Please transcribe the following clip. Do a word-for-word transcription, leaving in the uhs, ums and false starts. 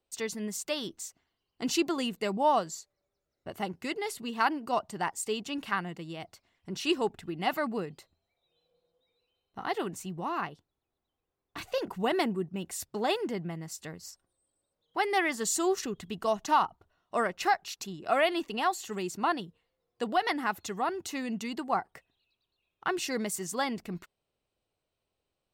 in the States, and she believed there was. But thank goodness we hadn't got to that stage in Canada yet, and she hoped we never would. But I don't see why. I think women would make splendid ministers. When there is a social to be got up, or a church tea, or anything else to raise money, the women have to run to and do the work. I'm sure Missus Lynde can